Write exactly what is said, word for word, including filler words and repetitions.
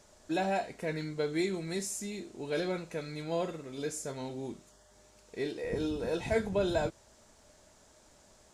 قبلها كان امبابي وميسي، وغالبا كان نيمار لسه موجود. ال- ال- الحقبة اللي